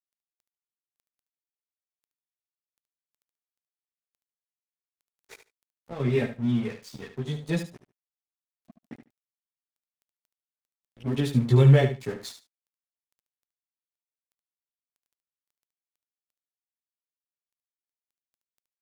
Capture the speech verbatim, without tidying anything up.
Oh yeah, yes, yeah. We just, just we're just doing magic tricks.